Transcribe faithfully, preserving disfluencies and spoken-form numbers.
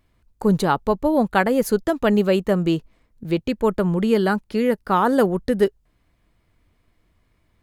கொஞ்சம் அப்பப்போ உன் கடைய சுத்தம் பண்ணி வை தம்பி. வெட்டி போட்ட முடியெல்லாம் கீழ கால்ல ஒட்டுது.